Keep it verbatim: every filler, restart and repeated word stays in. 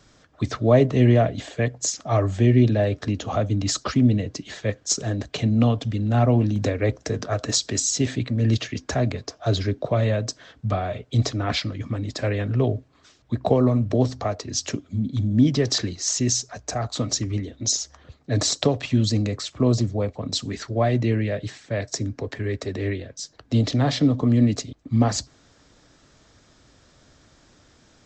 with wide area effects are very likely to have indiscriminate effects and cannot be narrowly directed at a specific military target as required by international humanitarian law. We call on both parties to immediately cease attacks on civilians and stop using explosive weapons with wide area effects in populated areas. The international community must